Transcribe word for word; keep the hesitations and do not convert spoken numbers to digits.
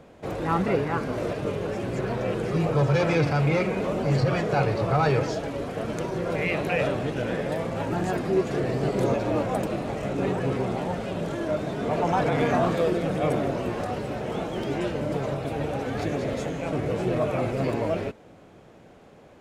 La Andrea. Cinco premios también en sementales, caballos.